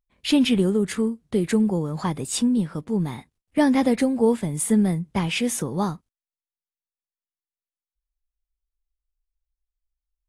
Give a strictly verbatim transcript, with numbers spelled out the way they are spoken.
甚至流露出对中国文化的轻蔑和不满，让他的中国粉丝们大失所望。